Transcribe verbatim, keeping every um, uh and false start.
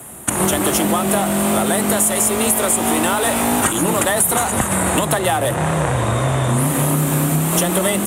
centocinquanta, rallenta, sei sinistra sul finale, in uno destra, non tagliare. centoventi.